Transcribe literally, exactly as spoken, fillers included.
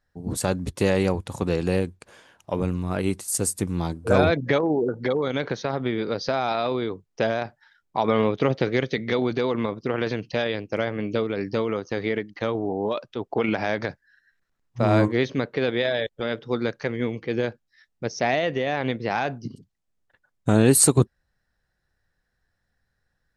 وساعات بتاعي وتاخد علاج قبل ما ايه تتسيستم مع لا، الجو. الجو الجو هناك يا صاحبي بيبقى ساقع قوي وبتاع. عقبال ما بتروح تغيير الجو ده، أول ما بتروح لازم تعي، انت رايح من دولة لدولة وتغيير الجو ووقت وكل حاجة. اه. فجسمك كده بيقع شوية، بتاخد لك كام يوم كده. بس عادي يعني، بتعدي. انا لسه كنت